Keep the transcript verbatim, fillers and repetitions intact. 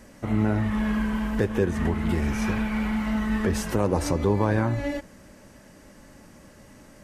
Petersburghese, pe strada Sadovaya,